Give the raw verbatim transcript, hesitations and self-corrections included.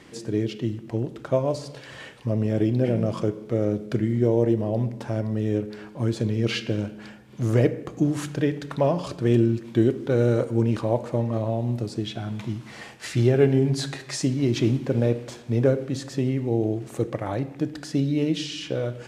Der erste Podcast. Ich kann mich erinnern, nach etwa drei Jahren im Amt haben wir unseren ersten Webauftritt gemacht, weil dort, äh, wo ich angefangen habe, das war Ende vierundneunzig, war Internet nicht etwas, das verbreitet war.